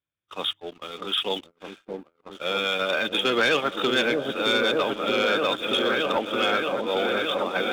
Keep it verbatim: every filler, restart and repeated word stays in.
Gazprom, uh, Rusland. Uh, dus we hebben heel hard gewerkt. Uh, de, uh, de adviseur, de ambtenaren,